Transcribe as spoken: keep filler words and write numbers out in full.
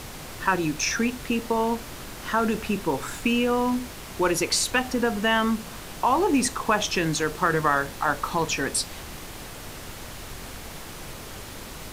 How do you treat people? How do people feel? What is expected of them? All of these questions are part of our, our culture. It's